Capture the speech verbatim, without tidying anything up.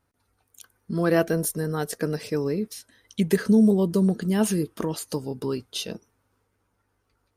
Морятин зненацька нахиливсь і дихнув молодому князеві просто в обличчя: